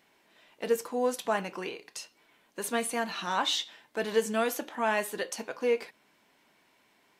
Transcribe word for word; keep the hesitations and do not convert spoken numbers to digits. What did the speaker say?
It is caused by neglect. This may sound harsh, but it is no surprise that it typically occurs